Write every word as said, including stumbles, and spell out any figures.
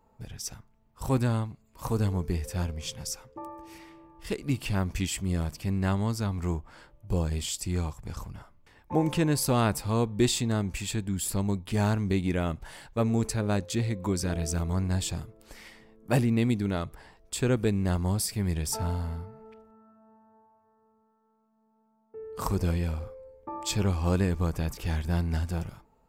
برسم. خودم خودم رو بهتر میشناسم. خیلی کم پیش میاد که نمازم رو با اشتیاق بخونم. ممکنه ساعتها بشینم پیش دوستامو گرم بگیرم و متوجه گذر زمان نشم، ولی نمیدونم چرا به نماز که میرسم خدایا چرا حال عبادت کردن ندارم.